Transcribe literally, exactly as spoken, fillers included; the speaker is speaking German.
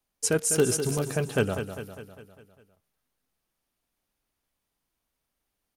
Setzte ist nun mal kein Teller.